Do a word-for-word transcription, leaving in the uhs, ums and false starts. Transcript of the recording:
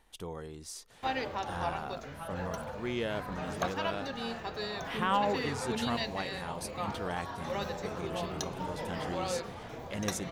stories uh, from North Korea, from Venezuela. How is the Trump White House interacting with leadership in both of those countries? And is it